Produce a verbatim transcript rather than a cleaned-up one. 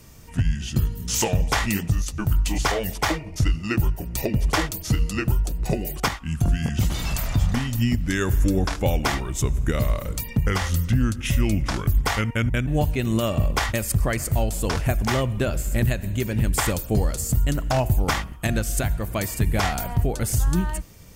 Vision. Psalms, hymns, and spiritual songs, odes and lyrical poems, odes and lyrical poems. Ephesians. Be ye therefore followers of God, as dear children, and, and, and walk in love, as Christ also hath loved us, and hath given himself for us, an offering and a sacrifice to God for a sweet